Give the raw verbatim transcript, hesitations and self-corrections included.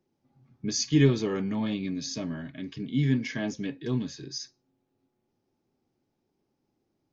Mosquitoes are annoying in the summer and can even transmit illnesses.